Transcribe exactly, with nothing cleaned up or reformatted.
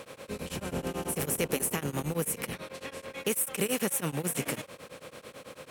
Se você pensar numa música, escreva essa música.